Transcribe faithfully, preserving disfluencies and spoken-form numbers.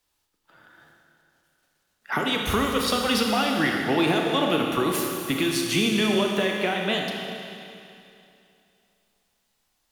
How do you prove if somebody's a mind reader? Well, we have a little bit of proof because Gene knew what that guy meant.